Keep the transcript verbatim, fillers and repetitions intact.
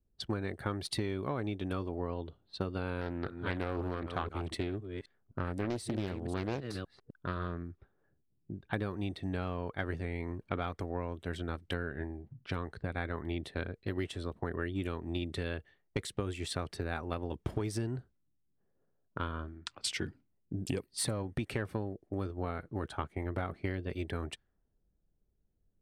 It's when it comes to, oh, I need to know the world, so then I know who I'm talking to. Uh, there needs to be a limit. Um, I don't need to know everything about the world. There's enough dirt and junk that I don't need to, it reaches a point where you don't need to expose yourself to that level of poison. Um, That's true. Yep. So be careful with what we're talking about here, that you don't